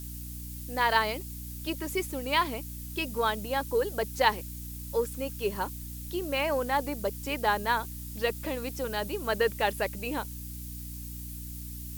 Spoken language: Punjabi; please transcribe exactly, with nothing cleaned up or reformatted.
ਨਾਰਾਇਣ, ਕੀ ਤੁਸੀਂ ਸੁਣਿਆ ਹੈ ਕੀ ਗੁਆਂਢੀਆਂ ਕੋਲ ਬੱਚਾ ਹੈ? ਉਸ ਨੇ ਕਿਹਾ ਕੀ ਮੈਂ ਉਨ੍ਹਾਂ ਦੇ ਬੱਚੇ ਦਾ ਨਾਂ ਰੱਖਣ ਵਿੱਚ ਉਨ੍ਹਾਂ ਦੀ ਮਦਦ ਕਰ ਸਕਦੀ ਹਾਂ।